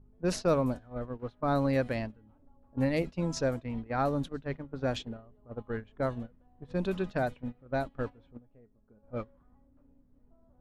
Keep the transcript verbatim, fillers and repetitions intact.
This settlement, however, was finally abandoned, and in eighteen seventeen the islands were taken possession of by the British government, who sent a detachment for that purpose from the Cape of Good Hope.